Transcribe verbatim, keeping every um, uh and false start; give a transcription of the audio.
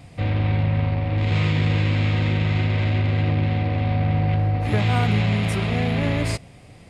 让你最